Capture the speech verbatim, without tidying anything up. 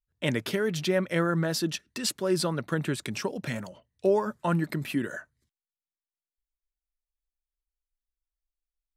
and a carriage jam error message displays on the printer's control panel or on your computer.